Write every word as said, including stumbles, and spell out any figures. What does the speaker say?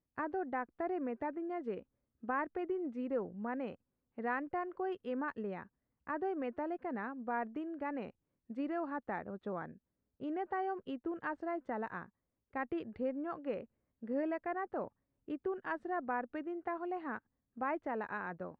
ᱟᱫᱚ ᱰᱟᱠᱛᱟᱨᱮ ᱢᱮᱛᱟᱫᱤᱧᱟᱹ ᱡᱮ ᱵᱟᱨᱯᱮ ᱫᱤᱱ ᱡᱤᱨᱟᱹᱣ ᱢᱟᱱᱮ ᱨᱟᱱᱴᱟᱱ ᱠᱚᱭ ᱮᱢᱟᱜ ᱞᱮᱭᱟ ᱟᱫᱚᱭ ᱢᱮᱛᱟᱞᱮ ᱠᱟᱱᱟ ᱵᱟᱨᱫᱤᱱ ᱜᱟᱱᱮ ᱡᱤᱨᱟᱹᱣ ᱦᱟᱛᱟᱲ ᱚᱪᱚᱣᱟᱱ ᱤᱱᱟᱹ ᱛᱟᱭᱚᱢ ᱤᱛᱩᱱ ᱟᱥᱲᱟᱭ ᱪᱟᱞᱟᱜᱼᱟ ᱠᱟᱴᱤᱪ ᱰᱷᱮᱨ ᱧᱚᱜ ᱜᱮ ᱜᱷᱟᱹᱞ ᱟᱠᱟᱱᱟ ᱛᱚ ᱤᱛᱩᱱ ᱟᱥᱲᱟ ᱵᱟᱨᱯᱮ ᱫᱤᱱ ᱛᱟᱦᱚᱞᱮ ᱦᱟᱜ ᱵᱟᱭ ᱪᱟᱞᱟᱜᱼᱟ ᱟᱫᱚ᱾